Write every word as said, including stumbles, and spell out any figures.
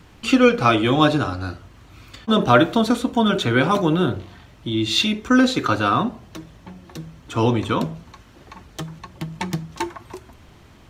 키를 다 이용하진 않은, 바리톤 색소폰을 제외하고는 이 C 플랫이 가장 저음이죠.